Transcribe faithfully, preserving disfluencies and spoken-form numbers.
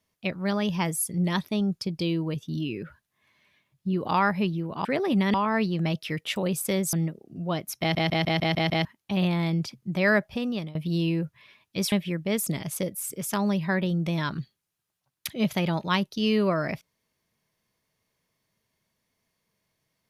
It really has nothing to do with you. You are who you are. Really none are. You make your choices on what's best, and their opinion of you is none of your business. It's it's only hurting them. If they don't like you, or if